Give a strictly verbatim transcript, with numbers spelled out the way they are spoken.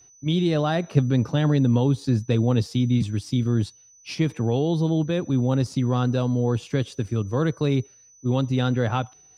media alike have been clamoring the most is they want to see these receivers shift roles a little bit. We want to see Rondale Moore stretch the field vertically. We want DeAndre Hopkins